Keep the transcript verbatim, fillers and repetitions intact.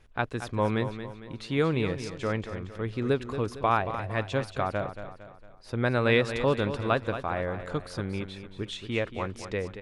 At this moment, Eteoneus joined him, for he lived close by and had just got up. So Menelaus told him to light the fire and cook some meat, which he at once did.